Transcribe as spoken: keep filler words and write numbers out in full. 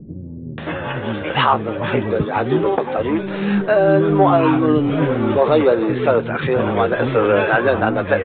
عدو المغير صارت أخيرا على أثر الإعلان عن